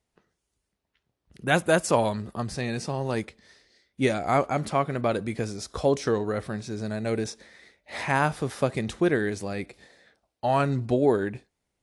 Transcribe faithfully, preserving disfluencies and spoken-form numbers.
That's that's all I'm I'm saying. It's all like, yeah, I, I'm talking about it because it's cultural references, and I notice half of fucking Twitter is like on board